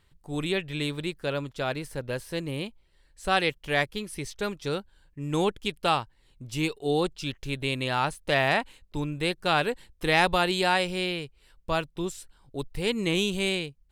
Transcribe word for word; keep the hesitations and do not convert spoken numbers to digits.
Courier delivery कर्मचारी सदस्य ने साढ़े ट्रैकिंग सिस्टम च नोट कीता जे ओह् चिट्ठी देने आस्तै तुं'दे घर त्रै बारी आए हे पर तुस उत्थै नेईं हे।